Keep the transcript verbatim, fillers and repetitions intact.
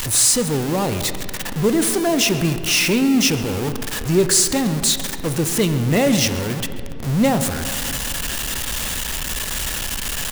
of civil right. But if the measure be changeable, the extent of the thing measured never